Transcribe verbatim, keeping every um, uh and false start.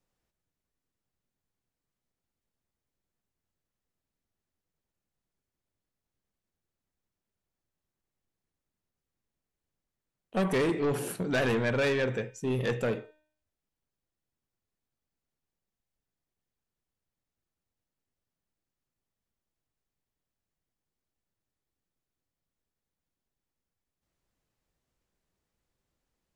Ok, uff, dale, me re divierte. Sí, estoy.